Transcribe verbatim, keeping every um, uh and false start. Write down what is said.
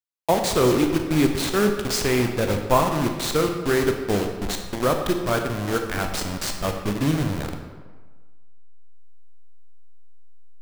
Also, it would be absurd to say that a body of so great a bulk was corrupted by the mere absence of the luminary.